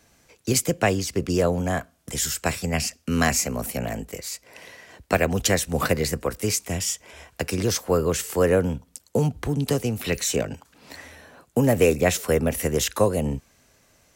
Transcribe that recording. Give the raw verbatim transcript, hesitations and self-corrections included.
Y este país vivía una de sus páginas más emocionantes. Para muchas mujeres deportistas, aquellos Juegos fueron un punto de inflexión. Una de ellas fue Mercedes Kogen.